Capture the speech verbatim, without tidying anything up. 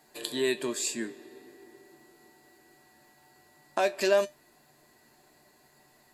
Quiet aux cieux. Acclame